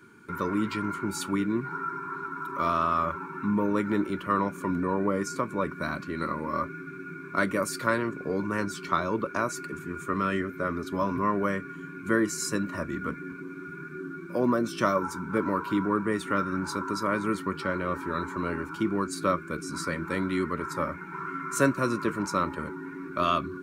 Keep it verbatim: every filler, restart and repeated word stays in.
The Legion from Sweden, uh, Malignant Eternal from Norway, stuff like that, you know, uh, I guess kind of Old Man's Child-esque, if you're familiar with them as well. Norway, very synth-heavy, but Old Man's Child is a bit more keyboard-based rather than synthesizers, which I know if you're unfamiliar with keyboard stuff, that's the same thing to you, but it's, uh, synth has a different sound to it. Um,